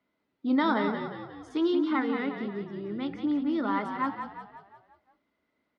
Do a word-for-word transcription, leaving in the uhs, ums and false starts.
You know, singing karaoke with you makes me realize how